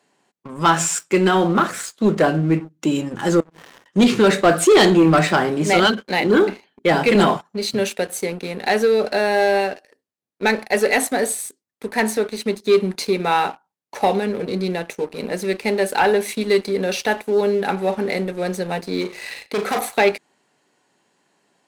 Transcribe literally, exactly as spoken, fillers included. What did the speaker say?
Was genau machst du dann mit denen? Also nicht nur spazieren gehen wahrscheinlich, nein, sondern nein. Ne? Ja, genau. genau. Nicht nur spazieren gehen. Also, äh, man, also erstmal ist, du kannst wirklich mit jedem Thema kommen und in die Natur gehen. Also wir kennen das alle, viele, die in der Stadt wohnen, am Wochenende wollen sie mal die, den Kopf frei